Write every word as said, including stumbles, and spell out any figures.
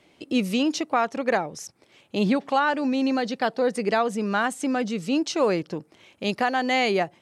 e vinte e quatro graus. Em Rio Claro, mínima de quatorze graus e máxima de vinte e oito. Em Cananéia,